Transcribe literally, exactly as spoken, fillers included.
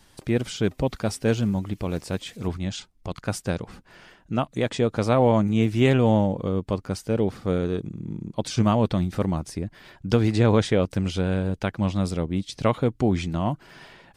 Pierwszy podcasterzy mogli polecać również podcasterów. No, jak się okazało, niewielu podcasterów otrzymało tą informację. Dowiedziało się o tym, że tak można zrobić trochę późno.